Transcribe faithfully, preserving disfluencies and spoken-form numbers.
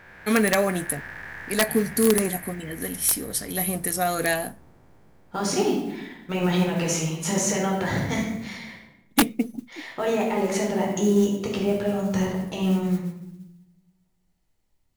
de una manera bonita. Y la cultura y la comida es deliciosa y la gente es adorada. Oh, sí, me imagino que sí, se, se nota. Oye, Alexandra, y te quería preguntar, em,